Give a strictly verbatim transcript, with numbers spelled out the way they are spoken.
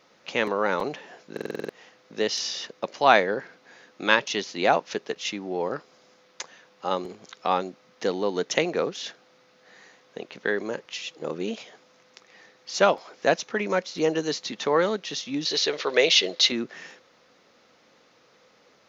cam around, this applier matches the outfit that she wore um, on the Lola Tangos. Thank you very much, Novi. So that's pretty much the end of this tutorial. Just use this information to